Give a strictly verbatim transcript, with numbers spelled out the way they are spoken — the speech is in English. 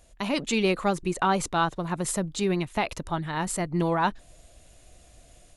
"I hope Julia Crosby's ice bath will have a subduing effect upon her," said Nora.